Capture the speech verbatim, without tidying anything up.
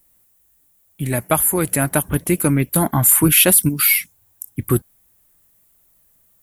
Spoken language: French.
Il a parfois été interprété comme étant un fouet chasse-mouches, hypothèse.